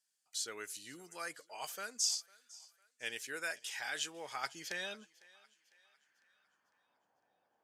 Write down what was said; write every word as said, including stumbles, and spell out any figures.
So if you like offense, and if you're that casual hockey fan,